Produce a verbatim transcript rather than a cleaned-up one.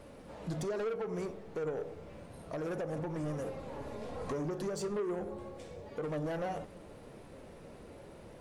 Yo estoy alegre por mí, pero alegre también por mi género. Que hoy lo estoy haciendo yo, pero mañana